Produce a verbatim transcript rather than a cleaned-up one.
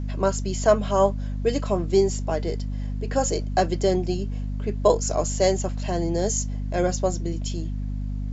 must be somehow really convinced by it, because it evidently cripples our sense of cleanliness and responsibility.